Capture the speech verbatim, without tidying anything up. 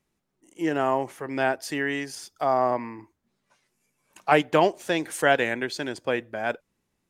you know, from that series. Um, I don't think Fred Anderson has played bad